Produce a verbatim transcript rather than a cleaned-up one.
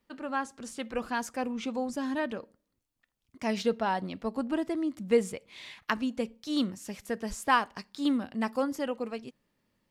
to pro vás prostě procházka růžovou zahradou. Každopádně, pokud budete mít vizi a víte, kým se chcete stát a kým na konci roku dva tisíce